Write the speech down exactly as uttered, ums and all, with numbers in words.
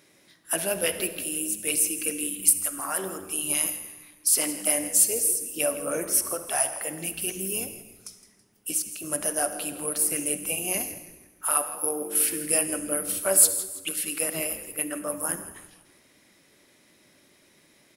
Alphabetic keys basically इस्तेमाल होती हैं सेंटेंसेस या वर्ड्स को टाइप करने के लिए। इसकी मदद आप कीबोर्ड से लेते हैं। आपको फिगर नंबर फर्स्ट जो फिगर है, फिगर नंबर वन,